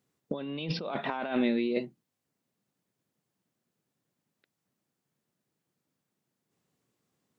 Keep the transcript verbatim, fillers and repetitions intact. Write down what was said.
उन्नीस सौ अठारह में हुई है।